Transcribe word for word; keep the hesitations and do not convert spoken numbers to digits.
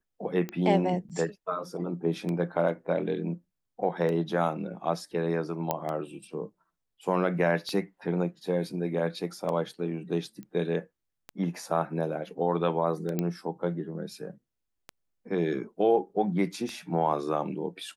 O epiğin Evet. destansının peşinde karakterlerin o heyecanı, askere yazılma arzusu, sonra gerçek, tırnak içerisinde gerçek savaşla yüzleştikleri ilk sahneler, orada bazılarının şoka girmesi. Ee, o, o geçiş muazzamdı, o psikolojik